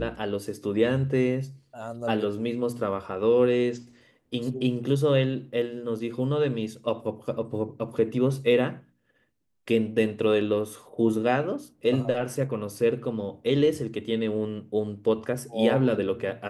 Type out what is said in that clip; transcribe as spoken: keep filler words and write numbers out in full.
a los estudiantes, a Ándale. los mismos trabajadores. In- Sí. incluso él, él nos dijo, uno de mis ob- ob- ob- objetivos era que dentro de los juzgados, él Ajá. darse a conocer como él es el que tiene un, un podcast y habla de lo que ha-